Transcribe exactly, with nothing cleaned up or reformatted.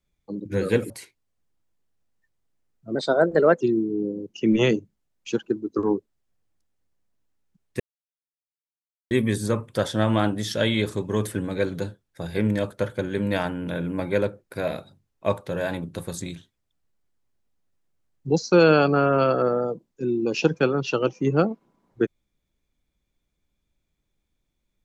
الحمد لله. غلفتي. انا شغال دلوقتي كيميائي في شركة بترول. ايه بالظبط؟ عشان انا ما عنديش اي خبرات في المجال ده، فهمني اكتر، كلمني عن مجالك اكتر يعني بالتفاصيل. بص، انا الشركة اللي انا شغال فيها